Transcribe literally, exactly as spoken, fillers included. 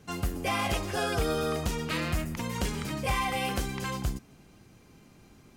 Daddy Cool.